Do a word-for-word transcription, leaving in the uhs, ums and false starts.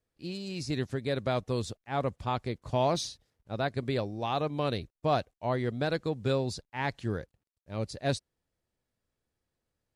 Easy to forget about those out-of-pocket costs. Now, that could be a lot of money, but are your medical bills accurate? Now, it's estimated